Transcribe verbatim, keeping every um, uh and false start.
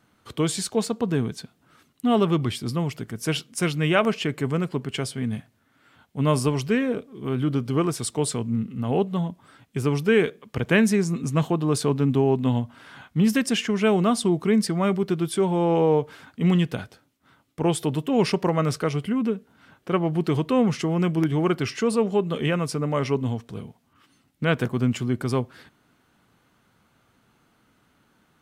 Хтось із коса подивиться. Ну, але вибачте, знову ж таки, це ж, це ж не явище, яке виникло під час війни. У нас завжди люди дивилися скоса один на одного, і завжди претензії знаходилися один до одного. Мені здається, що вже у нас, у українців, має бути до цього імунітет. Просто до того, що про мене скажуть люди, треба бути готовим, що вони будуть говорити що завгодно, і я на це не маю жодного впливу. Знаєте, як один чоловік казав,